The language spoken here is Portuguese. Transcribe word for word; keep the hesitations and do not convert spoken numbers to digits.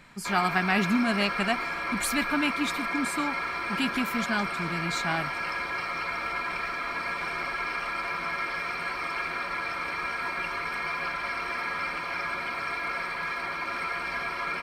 ou seja, lá vai mais de uma década, e perceber como é que isto tudo começou. O que é que a fez na altura deixar?